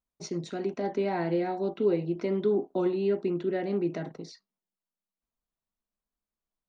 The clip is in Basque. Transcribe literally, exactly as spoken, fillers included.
sentsualitatea areagotu egiten du olio pinturaren bitartez.